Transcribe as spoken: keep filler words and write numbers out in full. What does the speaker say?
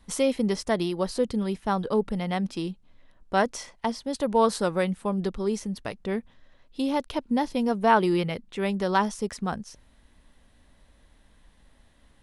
The safe in the study was certainly found open and empty, but, as Mister Bolsover informed the police inspector, he had kept nothing of value in it during the last six months.